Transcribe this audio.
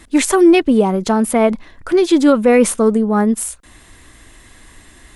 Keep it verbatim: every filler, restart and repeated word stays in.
You're so nippy at it, John said. Couldn't you do it very slowly once?